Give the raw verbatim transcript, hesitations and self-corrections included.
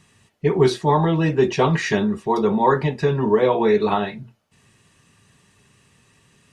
It was formerly the junction for the Morganton railway line.